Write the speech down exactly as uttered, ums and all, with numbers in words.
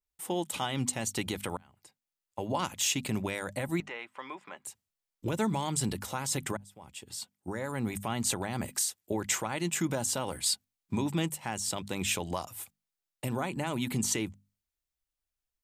full time-tested gift around. A watch she can wear every day for movement. Whether mom's into classic dress watches, rare and refined ceramics, or tried and true bestsellers, Movement has something she'll love. And right now you can save